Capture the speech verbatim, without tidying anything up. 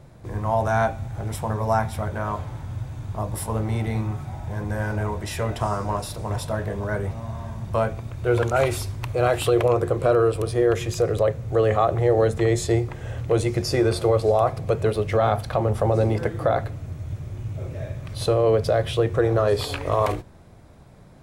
and all that. I just want to relax right now uh, before the meeting, and then it'll be showtime when I, when I start getting ready. But there's a nice, and actually one of the competitors was here. She said it was like really hot in here. Where's the A C? Was you could see this door's locked, but there's a draft coming from underneath the crack. So it's actually pretty nice. Um,